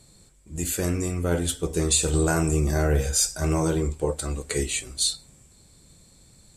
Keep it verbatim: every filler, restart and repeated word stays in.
defending various potential landing areas and other important locations.